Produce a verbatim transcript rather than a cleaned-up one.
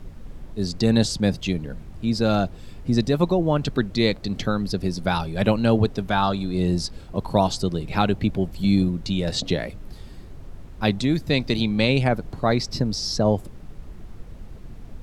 is Dennis Smith Junior He's a he's a difficult one to predict in terms of his value. I don't know what the value is across the league. How do people view D S J? I do think that he may have priced himself